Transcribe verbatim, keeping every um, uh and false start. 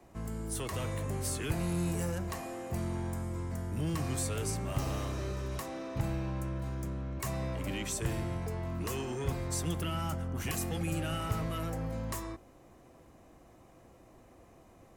co tak silný je, můžu se smát. I když si dlouho smutná, už nevzpomínám,